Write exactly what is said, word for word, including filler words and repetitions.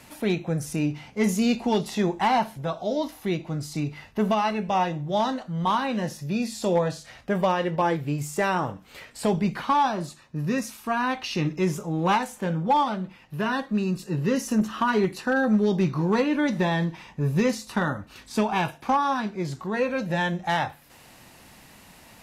frequency is equal to F, the old frequency, divided by one minus V source divided by V sound. So because this fraction is less than one, that means this entire term will be greater than this term. So F prime is greater than F.